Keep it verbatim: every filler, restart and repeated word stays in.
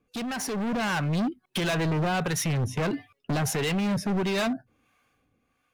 ¿quién me asegura a mí que la delegada presidencial, la Seremi de Seguridad,